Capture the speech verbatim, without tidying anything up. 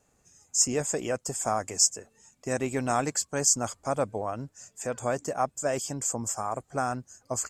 Sehr verehrte Fahrgäste, der Regionalexpress nach Paderborn fährt heute abweichend vom Fahrplan auf